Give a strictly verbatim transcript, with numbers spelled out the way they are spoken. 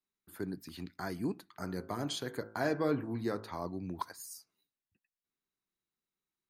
befindet sich in Aiud an der Bahnstrecke Alba Iulia–Târgu Mureș.